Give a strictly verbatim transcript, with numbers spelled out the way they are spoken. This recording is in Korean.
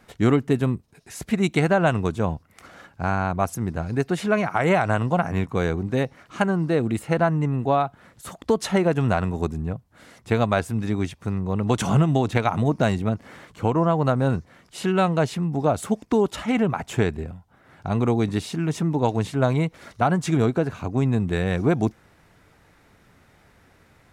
이럴 때 좀 스피드 있게 해달라는 거죠. 아, 맞습니다. 근데 또 신랑이 아예 안 하는 건 아닐 거예요. 근데 하는데 우리 세란님과 속도 차이가 좀 나는 거거든요. 제가 말씀드리고 싶은 거는 뭐 저는 뭐 제가 아무것도 아니지만 결혼하고 나면 신랑과 신부가 속도 차이를 맞춰야 돼요. 안 그러고 이제 신부가 혹은 신랑이 나는 지금 여기까지 가고 있는데 왜 못